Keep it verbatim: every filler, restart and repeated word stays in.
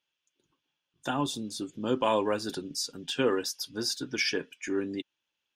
Thousands of mobile residents and tourists visited the ship during the